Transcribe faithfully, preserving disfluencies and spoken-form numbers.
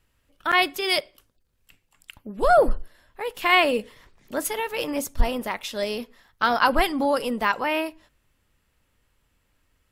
I did it. Woo! Okay, let's head over in this plains actually. Um, I went more in that way.